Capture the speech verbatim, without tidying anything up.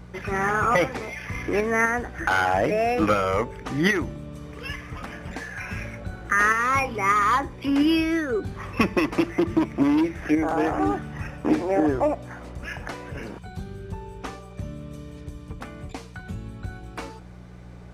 No. Hey. You're not. I big. love you. I love you. Me too, baby. Me too.